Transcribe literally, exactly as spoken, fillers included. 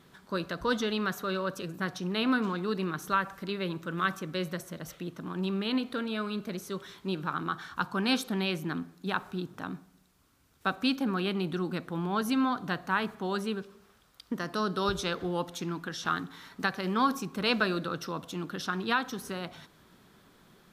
koji također ima svoj odsjek. Znači, nemojmo ljudima slati krive informacije bez da se raspitamo. Ni meni to nije u interesu, ni vama. Ako nešto ne znam, ja pitam. Pa pitajmo jedni druge, pomozimo da taj poziv, da to dođe u općinu Kršan. Dakle, novci trebaju doći u općinu Kršan. Ja ću se